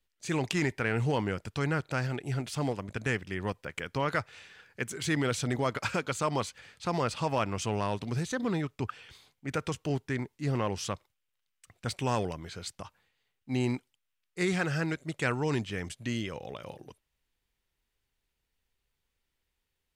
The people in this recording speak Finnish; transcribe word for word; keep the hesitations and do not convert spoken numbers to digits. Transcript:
silloin kiinnittäneeni huomioon, että toi näyttää ihan, ihan samalta, mitä David Lee Roth tekee. Tuo on aika, että siinä mielessä niin kuin aika, aika samas, samais havainnossa ollaan oltu. Mutta hei, semmoinen juttu, mitä tuossa puhuttiin ihan alussa tästä laulamisesta, niin eihän hän nyt mikään Ronnie James Dio ole ollut.